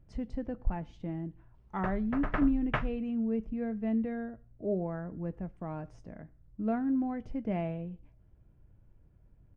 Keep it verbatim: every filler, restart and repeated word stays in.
to, to the question, are you communicating with your vendor or with a fraudster? Learn more today